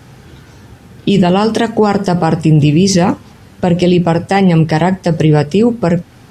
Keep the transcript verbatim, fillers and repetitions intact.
I de l'altra quarta part indivisa, perquè li pertany amb caràcter privatiu per